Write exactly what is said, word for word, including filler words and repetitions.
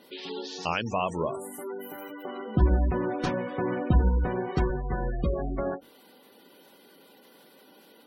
I'm Bob Ruff.